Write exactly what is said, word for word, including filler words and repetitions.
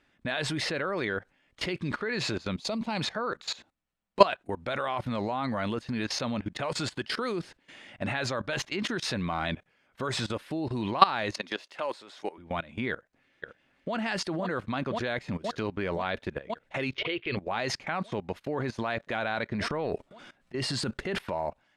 Now, as we said earlier, taking criticism sometimes hurts, but we're better off in the long run listening to someone who tells us the truth and has our best interests in mind versus a fool who lies and just tells us what we want to hear. One has to wonder if Michael Jackson would still be alive today, had he taken wise counsel before his life got out of control. This is a pitfall